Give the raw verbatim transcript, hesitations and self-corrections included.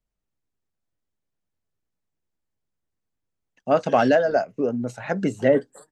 اه طبعا، لا لا لا، المسرحيات بالذات.